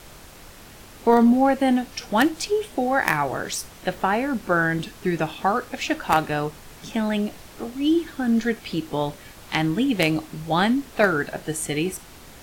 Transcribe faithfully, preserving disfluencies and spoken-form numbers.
For more than twenty-four hours, the fire burned through the heart of Chicago, killing three hundred people and leaving one-third of the city's